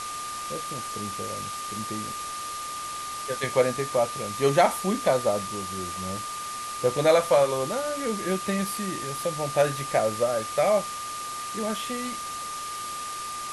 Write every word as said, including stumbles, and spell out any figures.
Deve ter uns trinta anos, trinta e um. Eu tenho quarenta e quatro anos. E eu já fui casado duas vezes, né? Então quando ela falou, não, eu, eu tenho esse, essa vontade de casar e tal, eu achei